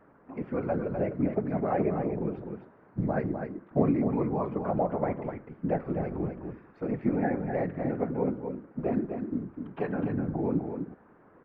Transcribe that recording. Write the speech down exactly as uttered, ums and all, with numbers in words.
If you like me for example, I am my goals. My, my only goal was to come out of I T. That was my goal. So if you have that kind of a goal, then then get a little goal,